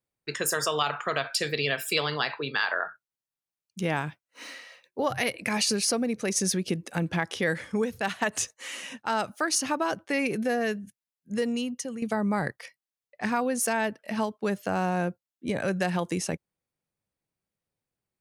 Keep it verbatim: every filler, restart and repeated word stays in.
because there's a lot of productivity and a feeling like we matter. Yeah. Well, I, gosh, there's so many places we could unpack here with that. Uh, first, how about the the the need to leave our mark? How does that help with uh, you know, the healthy cycle?